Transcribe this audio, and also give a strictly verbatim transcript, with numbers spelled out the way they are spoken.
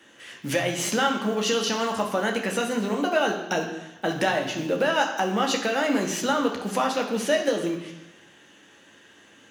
והאסלאם, כמו בשיר ששמענו לך, פנאטיק אסאסין, זה לא מדבר על, על, על דאעש, הוא מדבר על, על מה שקרה עם האסלאם בתקופה של הקרוסיידרס, עם...